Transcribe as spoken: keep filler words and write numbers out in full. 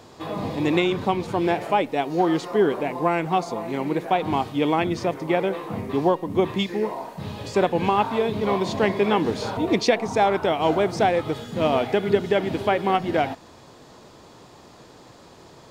And the name comes from that fight, that warrior spirit, that grind hustle. You know, with the Fight Mafia, you align yourself together, you work with good people, set up a mafia, you know, the strength in numbers. You can check us out at the, our website at the, uh, w w w dot the fight mafia dot com.